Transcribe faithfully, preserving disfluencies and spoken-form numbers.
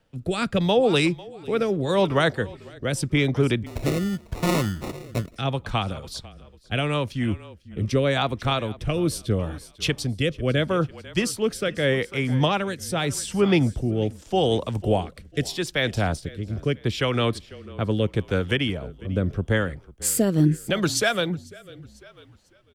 guacamole for the world record. Recipe included ten tons of avocados. I don't know if you enjoy avocado toast or chips and dip, whatever. This looks like a, a moderate-sized swimming pool full of guac. It's just fantastic. You can click the show notes, have a look at the video of them preparing. Seven. Number seven.